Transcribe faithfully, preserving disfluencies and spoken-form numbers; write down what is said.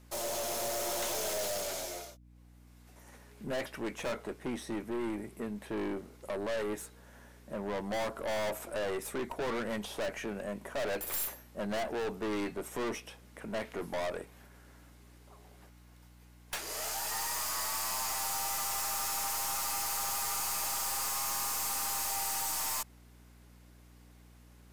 Next, we chuck the P C V into a lathe, and we'll mark off a three-quarter inch section and cut it, and that will be the first connector body.